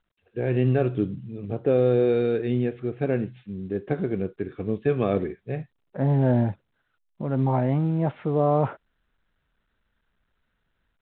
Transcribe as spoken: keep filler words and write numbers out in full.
来年になると、また円安がさらに進んで高くなってる可能性もあるよね。ええ、俺、まあ、円安は、